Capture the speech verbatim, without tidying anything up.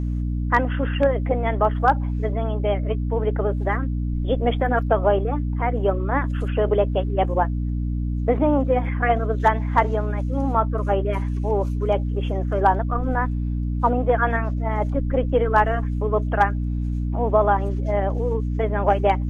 Һәм шушы көннән башлап безнең инде республикабызда җитмештән артык гаилә һәр елны шушы бүләккә ия була. Безнең инде районыбыздан һәр елны иң матур гаилә бу бүләк өчен сайланып алына. Һәм инде аның төп критерийлары булып тора. Ул бала, ул безнең гаилә